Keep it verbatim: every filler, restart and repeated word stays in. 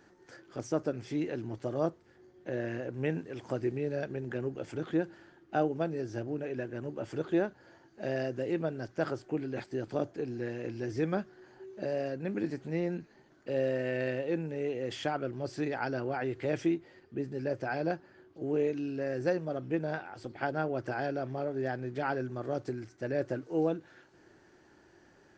خاصة في المطارات من القادمين من جنوب أفريقيا أو من يذهبون إلى جنوب أفريقيا. دائما نتخذ كل الاحتياطات اللازمة. نمرة اتنين إن الشعب المصري على وعي كافي بإذن الله تعالى، وزي ما ربنا سبحانه وتعالى مر يعني جعل المرات الثلاثة الأول